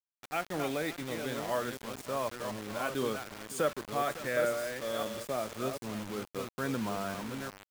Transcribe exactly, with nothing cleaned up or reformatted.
I can relate, you know, being an artist myself. I mean, I do a separate podcast uh, besides this one with a friend of mine.